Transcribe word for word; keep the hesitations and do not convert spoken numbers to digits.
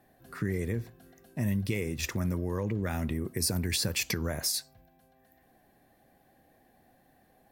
creative, and engaged when the world around you is under such duress.